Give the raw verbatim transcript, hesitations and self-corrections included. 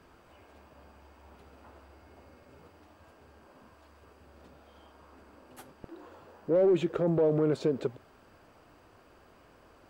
Why was your combine winner sent to